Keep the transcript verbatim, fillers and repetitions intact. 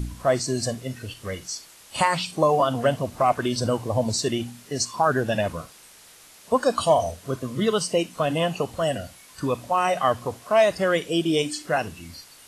prices and interest rates. Cash flow on rental properties in Oklahoma City is harder than ever. Book a call with the Real Estate Financial Planner to apply our proprietary eighty-eight strategies